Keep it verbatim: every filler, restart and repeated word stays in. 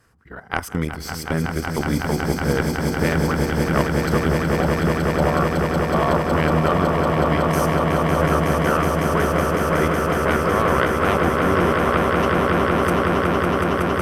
You're asking me to suspend disbelief and then when it you know until we walk into the bar uh, when none of the beliefs that are there, wake up and fight.